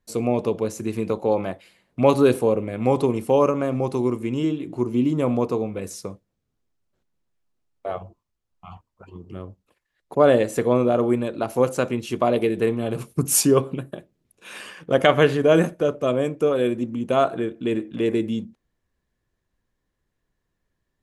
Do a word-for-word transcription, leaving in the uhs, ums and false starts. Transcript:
Questo moto può essere definito come moto deforme, moto uniforme, moto curvinil- curvilineo o moto convesso. Bravo. Ah, bravo, bravo. Qual è, secondo Darwin, la forza principale che determina l'evoluzione? La capacità di adattamento, l'eredibilità, le- le- l'eredi-